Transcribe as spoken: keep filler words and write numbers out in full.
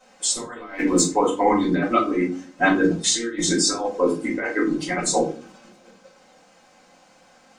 storyline was postponed indefinitely, and the series itself was, in fact, it was canceled.